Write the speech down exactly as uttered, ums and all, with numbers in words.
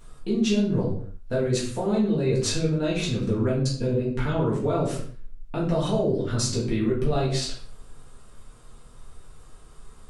In general, there is finally a termination of the rent-earning power of wealth, and the whole has to be replaced.